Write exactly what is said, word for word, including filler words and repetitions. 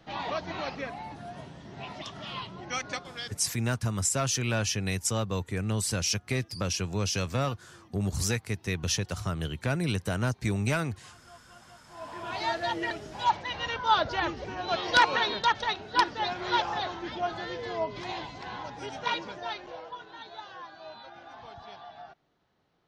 את ספינת המסע שלה שנעצרה באוקיינוס השקט בשבוע שעבר ומוחזקת בשטח האמריקני. לטענת פיונגיאנג,